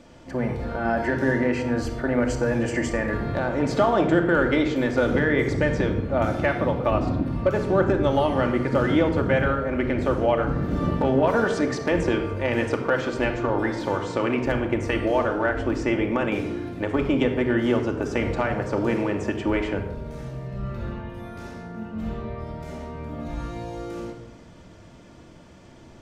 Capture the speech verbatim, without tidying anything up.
Uh, drip irrigation is pretty much the industry standard. Uh, installing drip irrigation is a very expensive uh, capital cost, but it's worth it in the long run because our yields are better and we conserve water. Well, water is expensive and it's a precious natural resource, so anytime we can save water, we're actually saving money, and if we can get bigger yields at the same time, it's a win-win situation.